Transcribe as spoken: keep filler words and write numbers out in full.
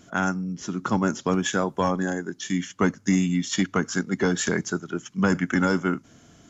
and sort of comments by Michel Barnier, the chief break, the E U's chief Brexit negotiator, that have maybe been over